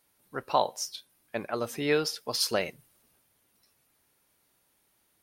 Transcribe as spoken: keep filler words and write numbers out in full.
repulsed, and Eletheus was slain.